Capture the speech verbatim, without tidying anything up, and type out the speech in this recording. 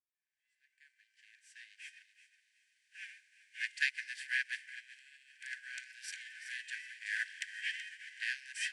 I've taken this ribbon around this little edge over here, down this